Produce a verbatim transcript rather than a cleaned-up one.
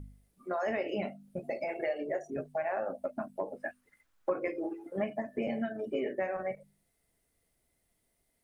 no debería, en realidad, si yo fuera doctor tampoco, o sea, porque tú me estás pidiendo a mí que yo te haga un